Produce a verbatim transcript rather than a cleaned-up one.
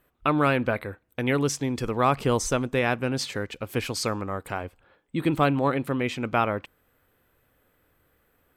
I'm Ryan Becker, and you're listening to the Rock Hill Seventh-day Adventist Church official sermon archive. You can find more information about our